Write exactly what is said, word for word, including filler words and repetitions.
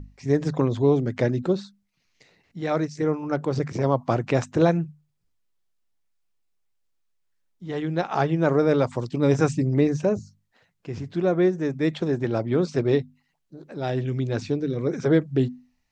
accidentes con los juegos mecánicos y ahora hicieron una cosa que se llama Parque Aztlán. Y hay una, hay una rueda de la fortuna de esas inmensas que si tú la ves, de, de hecho desde el avión se ve la iluminación de la rueda, se ve